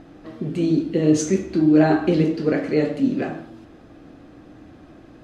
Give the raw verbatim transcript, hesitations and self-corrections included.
di eh, scrittura e lettura creativa.